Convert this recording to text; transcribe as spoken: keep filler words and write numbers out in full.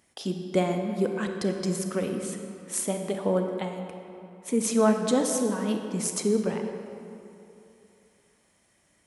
"Keep then, you utter disgrace," said the whole egg, "since you are just like these two bread."